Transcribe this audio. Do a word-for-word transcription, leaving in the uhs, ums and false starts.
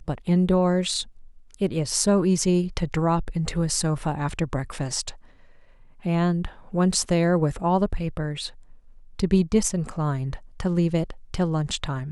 but indoors, it is so easy to drop into a sofa after breakfast, and once there with all the papers, to be disinclined to leave it till lunchtime.